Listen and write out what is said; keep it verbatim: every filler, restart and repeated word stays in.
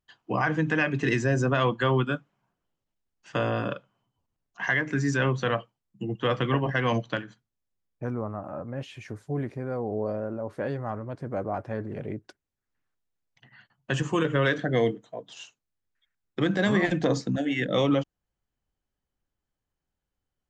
وعارف انت لعبة الإزازة بقى والجو ده، فحاجات لذيذة قوي بصراحة، وبتبقى تجربة حلوة ومختلفة. حلو، انا ماشي، شوفولي كده، ولو في اي معلومات يبقى ابعتها لي يا ريت. أشوفه لك لو لقيت حاجة أقول لك، حاضر. طب انت ناوي خلاص. امتى اصلا؟ ناوي اقول لك